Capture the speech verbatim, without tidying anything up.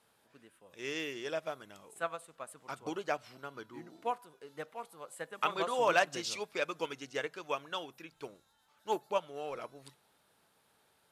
beaucoup d'efforts. Et ça va se passer pour toi. Une porte, des portes, certaines portes vont s'ouvrir.